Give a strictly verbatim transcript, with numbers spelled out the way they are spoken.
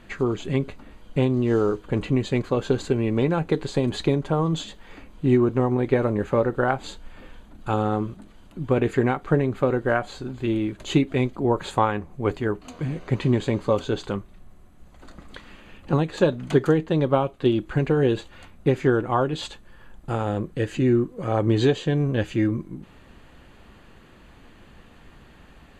ink in your continuous ink flow system. You may not get the same skin tones you would normally get on your photographs, um, but if you're not printing photographs, the cheap ink works fine with your continuous ink flow system. And like I said, the great thing about the printer is if you're an artist, um, if you're a musician, if you